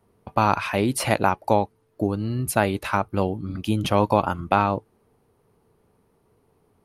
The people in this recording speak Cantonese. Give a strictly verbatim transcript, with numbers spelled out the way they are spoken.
亞伯喺赤鱲角管制塔路唔見左個銀包